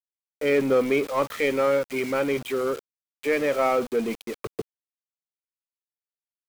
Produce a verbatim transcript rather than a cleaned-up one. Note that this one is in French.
est nommé entraîneur et manager général de l'équipe.